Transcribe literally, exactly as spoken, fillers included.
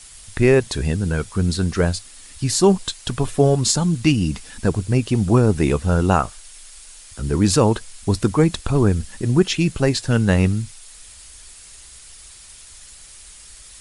appeared to him in her crimson dress, he sought to perform some deed that would make him worthy of her love, and the result was the great poem in which he placed her name